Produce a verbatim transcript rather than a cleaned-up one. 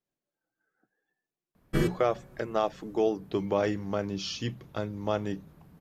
You have enough gold to buy many sheep and many